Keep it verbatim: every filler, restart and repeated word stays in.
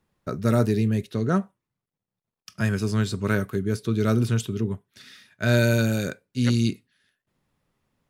da radi remake toga. Ajme, sad sam već zaboravio koji je bio studio, radili su nešto drugo. E, I